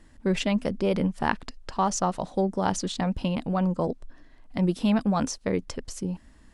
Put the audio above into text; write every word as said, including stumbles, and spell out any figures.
Roshenka did, in fact, toss off a whole glass of champagne at one gulp, and became at once very tipsy.